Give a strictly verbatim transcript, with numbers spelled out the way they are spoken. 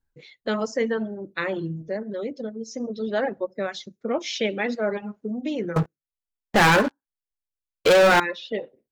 Então você ainda não, ainda não entrou nesse mundo dos doramas, porque eu acho crochê mais dorama combina, tá? Eu acho.